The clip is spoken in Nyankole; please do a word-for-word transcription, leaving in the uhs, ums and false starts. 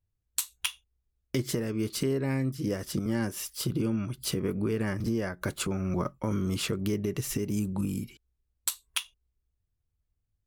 Ekirabyo ky'erangi ya kinyaatsi kiri omu mukyebe gw'erangi ya kacungwa omu maisho g'edirisa eryigwire.